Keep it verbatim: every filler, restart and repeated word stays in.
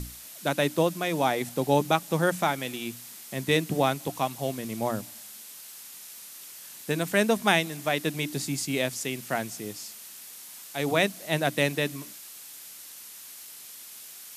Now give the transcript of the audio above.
that I told my wife to go back to her family and didn't want to come home anymore. Then a friend of mine invited me to C C F Saint Francis. I went and attended